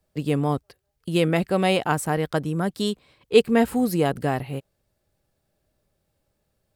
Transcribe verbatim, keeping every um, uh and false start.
یہ موت یہ محکمہ آثار قدیمہ کی ایک محفوظ یادگار ہے ۔